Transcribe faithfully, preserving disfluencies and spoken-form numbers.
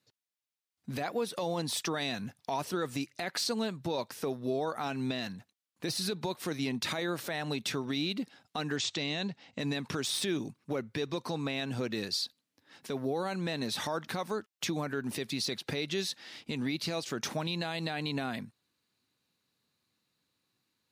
That was Owen Strachan, author of the excellent book, The War on Men. This is a book for the entire family to read, understand, and then pursue what biblical manhood is. The War on Men is hardcover, two hundred fifty-six pages, and retails for twenty-nine ninety-nine.